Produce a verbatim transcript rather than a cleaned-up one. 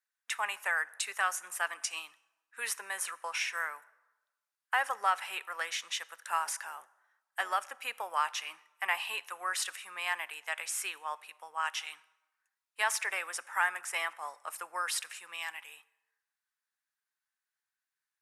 twenty-third, two thousand seventeen. Who's the miserable shrew? I have a love-hate relationship with Costco. I love the people watching, and I hate the worst of humanity that I see while people watching. Yesterday was a prime example of the worst of humanity.